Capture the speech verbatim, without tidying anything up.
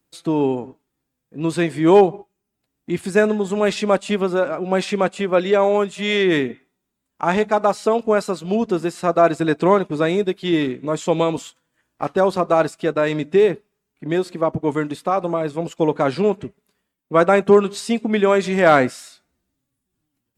nos enviou, e fizemos uma estimativa, uma estimativa ali onde a arrecadação com essas multas desses radares eletrônicos, ainda que nós somamos até os radares que é da M T, que mesmo que vá para o governo do estado, mas vamos colocar junto, vai dar em torno de cinco milhões de reais.